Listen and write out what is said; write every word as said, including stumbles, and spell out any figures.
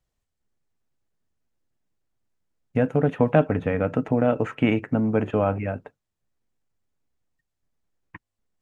या थोड़ा छोटा पड़ जाएगा तो थोड़ा उसके एक नंबर जो आगे आता।